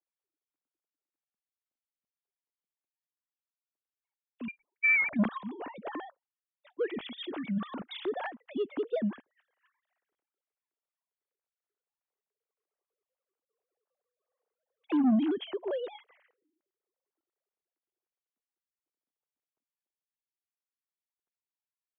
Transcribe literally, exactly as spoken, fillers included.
或者是吃到什么好吃的，可以推荐吗？哎，我没有去过耶。